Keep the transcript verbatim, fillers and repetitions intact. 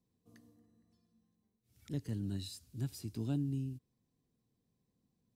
لك المجد. نفسي تغني